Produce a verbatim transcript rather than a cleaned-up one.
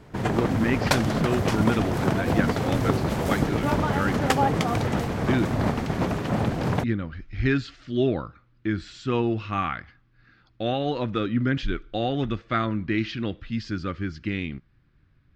What makes him so formidable is that, yes, offense is quite good. Very good. Dude, you know, his floor is so high. All of the, you mentioned it, all of the foundational pieces of his game